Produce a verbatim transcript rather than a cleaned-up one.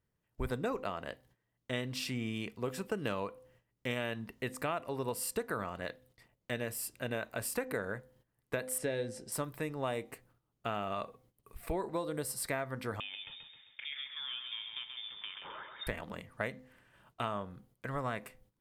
with a note on it. And she looks at the note, and it's got a little sticker on it, and a, and a, a sticker that says something like uh, Fort Wilderness Scavenger Hunt family, right? Um, and we're like,